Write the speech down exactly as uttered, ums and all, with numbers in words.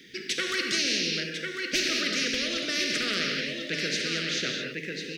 to redeem. He could redeem all of mankind because he himself, because he